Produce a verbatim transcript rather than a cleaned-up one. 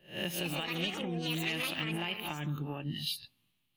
es Elektromobil zu einem Leitwagen geworden ist.